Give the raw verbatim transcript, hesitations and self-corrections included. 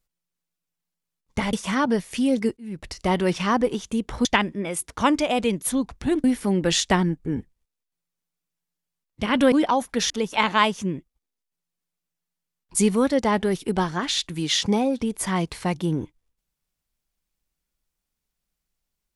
Da ich habe viel geübt, dadurch habe ich die Prüfung bestanden ist, konnte er den Zug Prüfung bestanden. Dadurch aufgestiegen erreichen. Sie wurde dadurch überrascht, wie schnell die Zeit verging.